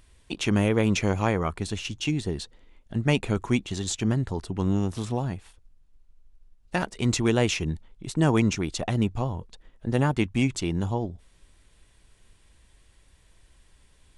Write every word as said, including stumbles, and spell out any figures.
Nature may arrange her hierarchies as she chooses, and make her creatures instrumental to one another's life. That interrelation is no injury to any part, and an added beauty in the whole.